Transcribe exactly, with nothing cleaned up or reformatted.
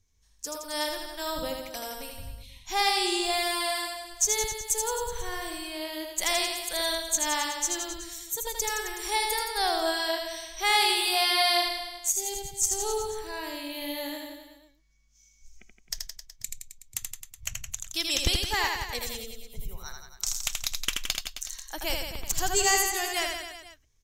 Don't let them know we're coming. Hey yeah, tiptoe higher. Take some time to simmer down and head down lower. Hey yeah, tiptoe higher. Give me a big clap if you if you want. Okay, hope you guys enjoyed it.